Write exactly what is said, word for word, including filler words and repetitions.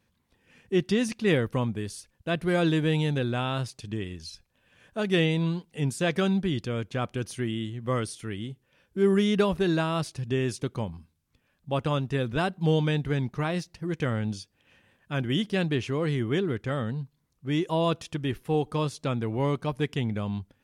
It is clear from this that we are living in the last days. Again, in Second Peter chapter three, verse three, we read of the last days to come. But until that moment when Christ returns, and we can be sure he will return, we ought to be focused on the work of the kingdom